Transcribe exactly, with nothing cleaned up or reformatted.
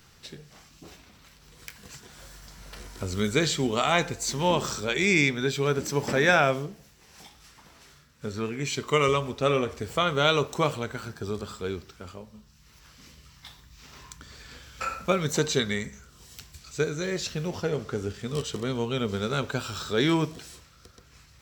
אז מזה שהוא ראה את עצמו אחראי, מזה שהוא ראה את עצמו חייב, אז הוא הרגיש שכל העולם מוטל לו לכתפיים, והיה לו כוח לקחת כזאת אחריות, ככה הוא אומר. אבל מצד שני, זה, זה יש חינוך היום כזה, חינוך שבאים ואומרים לבן אדם, קח אחריות,